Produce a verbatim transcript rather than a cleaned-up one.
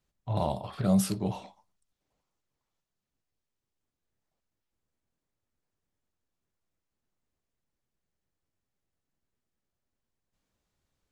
ああ、フランス語。